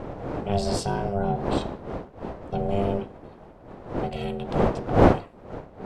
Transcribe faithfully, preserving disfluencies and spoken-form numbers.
As the sun rose, the moon began to touch the boy.